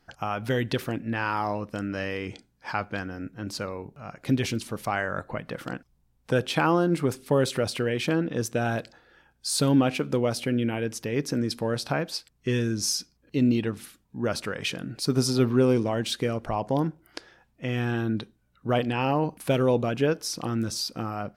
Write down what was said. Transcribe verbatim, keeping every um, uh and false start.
uh, very different now than they have been. And, and so uh, conditions for fire are quite different. The challenge with forest restoration is that so much of the Western United States in these forest types is in need of restoration. So this is a really large-scale problem. And right now, federal budgets on this uh,